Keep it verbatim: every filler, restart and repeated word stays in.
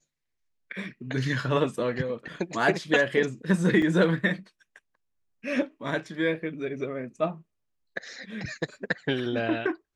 الدنيا خلاص اه كده ما عادش فيها خير زي زمان. ما عادش فيها خير زي زمان، صح؟ ال-